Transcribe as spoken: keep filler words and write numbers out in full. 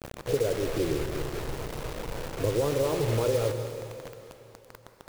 आदेश दिए। भगवान राम हमारे